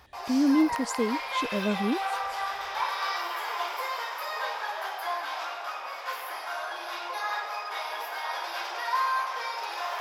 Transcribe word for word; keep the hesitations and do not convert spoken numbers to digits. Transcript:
Do you mean to say she ever reads?